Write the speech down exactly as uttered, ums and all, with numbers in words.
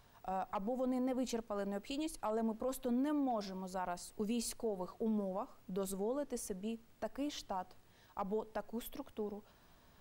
або вони не вичерпали необхідність, але ми просто не можемо зараз у військових умовах дозволити собі такий штат або таку структуру.